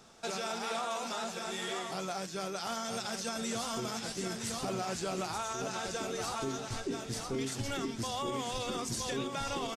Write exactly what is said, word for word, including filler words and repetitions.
الأجل الأجل يا مهدي الأجل الأجل يا مهدی میخونم باز دل برای